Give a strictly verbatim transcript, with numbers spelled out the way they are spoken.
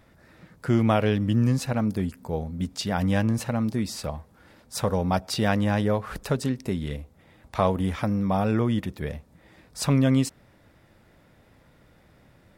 그 말을 믿는 사람도 있고 믿지 아니하는 사람도 있어 서로 맞지 아니하여 흩어질 때에 바울이 한 말로 이르되 성령이